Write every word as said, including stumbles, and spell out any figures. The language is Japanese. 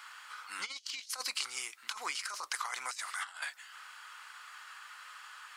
認識した時に多分生き方って変わりますよね。はい。